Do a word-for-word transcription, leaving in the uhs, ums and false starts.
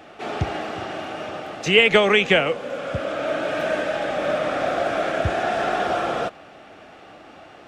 Diego Rico.